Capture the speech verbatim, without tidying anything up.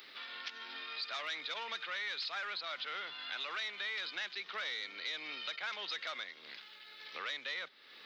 Starring Joel McCrea as Cyrus Archer and Lorraine Day as Nancy Crane in The Camels Are Coming. Lorraine Day...